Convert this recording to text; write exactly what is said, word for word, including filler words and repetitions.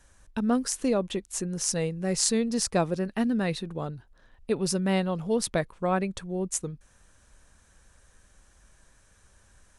Amongst the objects in the scene, they soon discovered an animated one. It was a man on horseback riding towards them.